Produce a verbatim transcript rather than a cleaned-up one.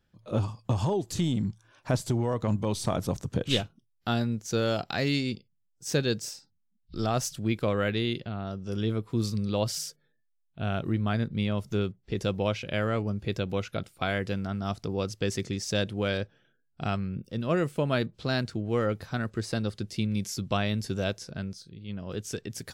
a, a whole team has to work on both sides of the pitch. Yeah, and uh, I said it last week already. Uh, the Leverkusen loss uh, reminded me of the Peter Bosz era, when Peter Bosz got fired and then afterwards basically said, well, um, in order for my plan to work, one hundred percent of the team needs to buy into that. And, you know, it's a, it's a